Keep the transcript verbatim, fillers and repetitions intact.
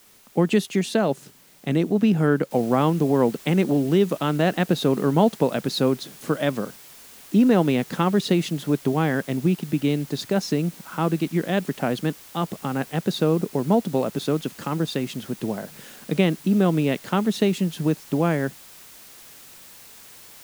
or just yourself, and it will be heard around the world, and it will live on that episode or multiple episodes forever. Email me at Conversations with Dwyer, and we could begin discussing how to get your advertisement up on an episode or multiple episodes of Conversations with Dwyer. Again, email me at Conversations with Dwyer